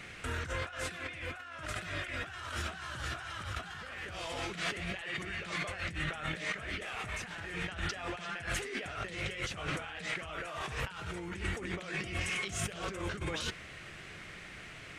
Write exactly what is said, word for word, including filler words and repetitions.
날 불러버리기만 내 거야. 다른 남자와 나 틀려. 내게 전화를 걸어. 아무리 우리 멀리 있어도 그곳이